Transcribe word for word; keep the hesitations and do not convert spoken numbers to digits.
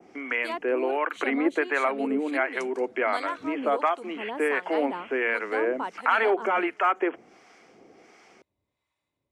alimentelor primite de la Uniunea Europeană. Ni s-a dat niște conserve. Are o calitate